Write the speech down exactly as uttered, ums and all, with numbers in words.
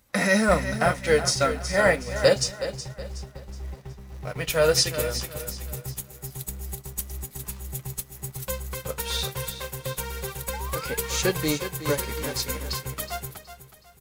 After it's done pairing with it, let me try this again. Oops. Okay, should be recognizing it.